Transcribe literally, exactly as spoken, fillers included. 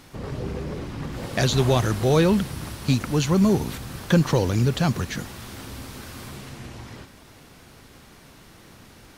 As the water boiled, heat was removed, controlling the temperature.